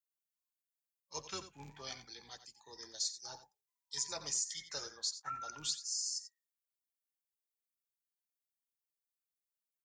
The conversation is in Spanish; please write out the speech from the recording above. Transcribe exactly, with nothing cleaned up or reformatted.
Otro punto emblemático de la ciudad es la mezquita de los andaluces.